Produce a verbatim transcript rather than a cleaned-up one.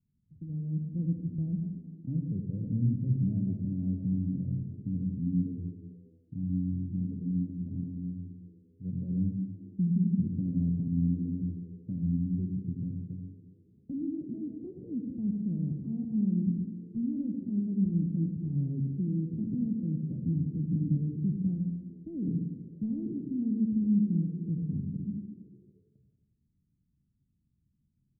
Together, what would you say? I would say so. When we first met, we spent a lot of time uh, in the community, on magazines, on the veterans. Mm-hmm. We spent a lot of time there meeting with friends and groups of people. So. And you know, there's something special. I um I had a friend of mine from college who sent me a Facebook message one day, and she said, "Hey, why don't you come over to my house for coffee?"